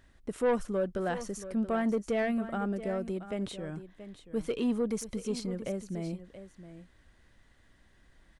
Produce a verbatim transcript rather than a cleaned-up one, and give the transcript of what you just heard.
The fourth Lord Bellasis combined the daring of Armigell the adventurer with the evil disposition of Esme.